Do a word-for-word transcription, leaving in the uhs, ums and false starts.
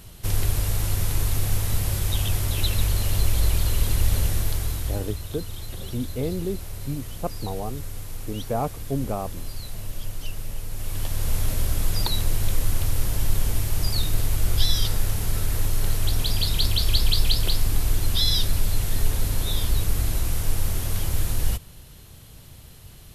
errichtet, die ähnlich wie Stadtmauern den Berg umgaben.